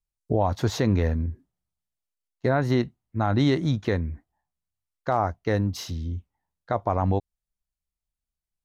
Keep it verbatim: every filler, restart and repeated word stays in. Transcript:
哇出宣言，今仔日若你的意见、甲坚持、甲别人无